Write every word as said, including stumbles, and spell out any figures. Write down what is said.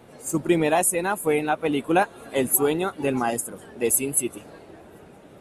Su primera escena fue en la película "El sueño del maestro" de Sin City.